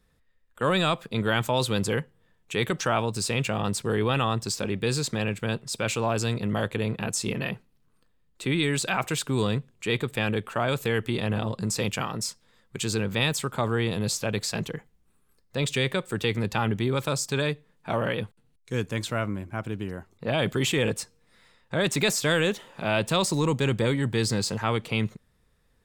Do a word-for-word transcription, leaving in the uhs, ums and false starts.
Growing up in Grand Falls, Windsor, Jacob traveled to Saint John's, where he went on to study business management, specializing in marketing at C N A. Two years after schooling, Jacob founded Cryotherapy N L in Saint John's, which is an advanced recovery and aesthetic center. Thanks, Jacob, for taking the time to be with us today. How are you? Good. Thanks for having me. Happy to be here. Yeah, I appreciate it. All right, to get started, uh, tell us a little bit about your business and how it came.